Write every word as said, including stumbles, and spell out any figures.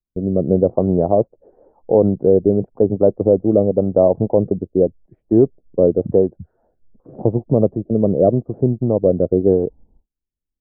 du niemanden in der Familie hast. Und äh, dementsprechend bleibt das halt so lange dann da auf dem Konto, bis sie halt stirbt, weil das Geld versucht man natürlich dann immer einen Erben zu finden, aber in der Regel